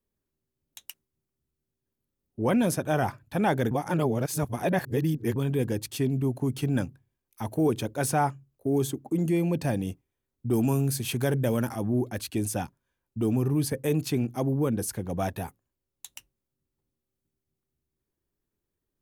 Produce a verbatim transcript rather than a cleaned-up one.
Wannan sadara tana garba ana warasa ba da gari da wani daga cikin dokokin nan a kowace ƙasa ko wasu ƙungiyoyin mutane domin su shigar da wani abu a cikinsa domin rusa 'yancin abubuwan da suka gabata.